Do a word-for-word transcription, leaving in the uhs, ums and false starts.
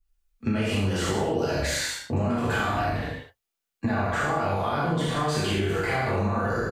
making this Rolex one of a kind. Now at trial, I was prosecuted for capital murder,